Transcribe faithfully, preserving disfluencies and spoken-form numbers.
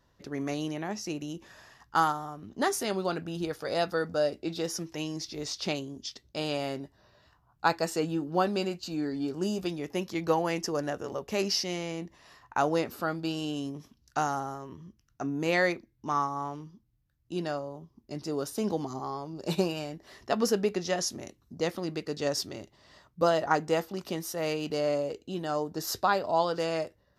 to remain in our city. Um, not saying we're going to be here forever, but it just, some things just changed. And like I said, you, one minute you're, you're leaving, you think you're going to another location. I went from being, um, a married mom, you know, into a single mom. And that was a big adjustment, definitely a big adjustment. But I definitely can say that, you know, despite all of that,